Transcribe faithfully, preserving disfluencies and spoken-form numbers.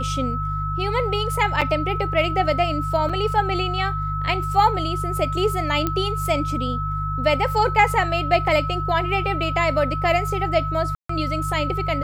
Human beings have attempted to predict the weather informally for millennia and formally since at least the nineteenth century. Weather forecasts are made by collecting quantitative data about the current state of the atmosphere and using scientific understanding